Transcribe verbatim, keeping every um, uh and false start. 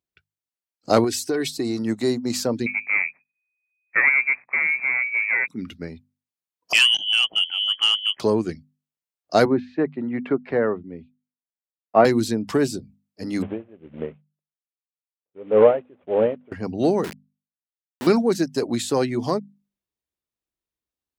I was thirsty, and you gave me something welcomed me. Clothing. I was sick, and you took care of me. I was in prison, and you visited me. Then the righteous will answer him, Lord, when was it that we saw you hungry